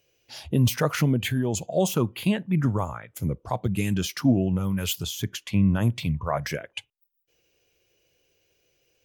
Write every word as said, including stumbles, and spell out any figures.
Instructional materials also can't be derived from the propagandist tool known as the sixteen nineteen Project.